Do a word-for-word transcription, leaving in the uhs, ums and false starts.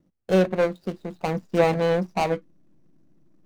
eh, producir sus canciones, ¿sabes?